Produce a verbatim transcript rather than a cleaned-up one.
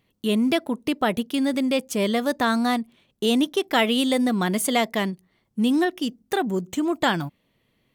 എൻറെ കുട്ടി പഠിക്കുന്നതിൻറെ ചെലവ് താങ്ങാൻ എനിക്ക് കഴിയില്ലെന്ന് മനസ്സിലാക്കാൻ നിങ്ങൾക്ക് ഇത്ര ബുദ്ധിമുട്ടാണോ?